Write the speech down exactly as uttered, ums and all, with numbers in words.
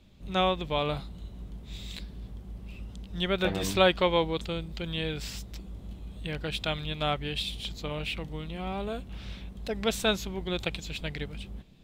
No, dwale. Nie będę mhm. dislajkował, bo to, to nie jest jakaś tam nienawieść czy coś ogólnie, ale tak bez sensu w ogóle takie coś nagrywać.